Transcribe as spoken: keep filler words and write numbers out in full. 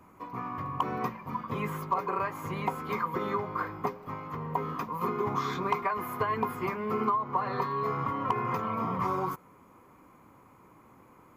Из-под российских вьюг в душный Константинополь